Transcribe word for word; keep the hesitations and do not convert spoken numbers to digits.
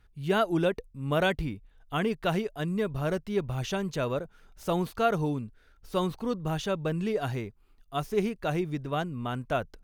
याउलट मराठी आणि काही अन्य भारतीय भाषांच्यावर संस्कार होऊन संस्कृत भाषा बनली आहे, असेही काही विद्वान मानतात.